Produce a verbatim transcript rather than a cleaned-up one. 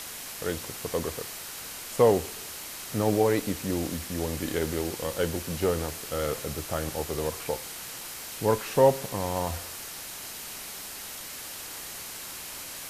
registered photographers. So no worry if you if you won't be able uh, able to join us uh, at the time of the workshop. Workshop. Uh,